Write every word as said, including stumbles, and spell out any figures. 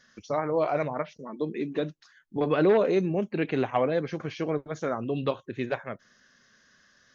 بصراحه اللي هو انا ما اعرفش عندهم ايه بجد. وببقى اللي هو ايه مدرك اللي حواليا، بشوف الشغل مثلا عندهم ضغط، في زحمه،